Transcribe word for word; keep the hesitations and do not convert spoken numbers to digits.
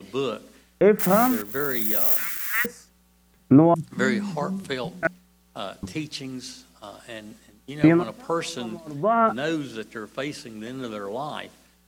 book. They're very, uh, very heartfelt uh, teachings, uh, and, and you know, when a person knows that they're facing the end of their life,